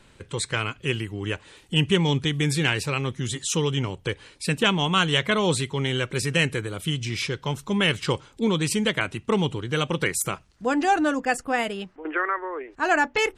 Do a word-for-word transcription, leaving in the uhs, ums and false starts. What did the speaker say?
Toscana e Liguria. In Piemonte i benzinai saranno chiusi solo di notte. Sentiamo Amalia Carosi con il presidente della Figish Confcommercio, uno dei sindacati promotori della protesta. Buongiorno Luca Squeri. Buongiorno a voi. Allora, perché